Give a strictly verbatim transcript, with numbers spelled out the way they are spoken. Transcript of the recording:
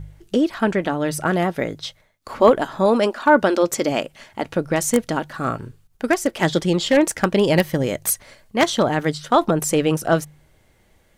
eight hundred dollars on average. Quote a home and car bundle today at Progressive dot com. Progressive Casualty Insurance Company and Affiliates. National average twelve-month savings of